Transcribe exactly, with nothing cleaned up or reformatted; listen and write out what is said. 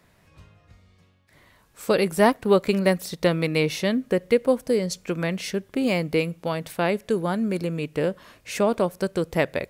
For exact working length determination, the tip of the instrument should be ending zero point five to one millimeter short of the tooth apex.